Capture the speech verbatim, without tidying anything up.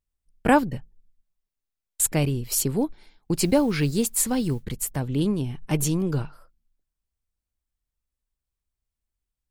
Правда? Скорее всего, у тебя уже есть свое представление о деньгах.